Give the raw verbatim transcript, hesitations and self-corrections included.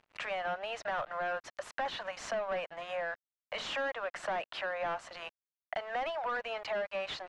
Pedestrian on these mountain roads, especially so late in the year, is sure to excite curiosity, and many worthy interrogations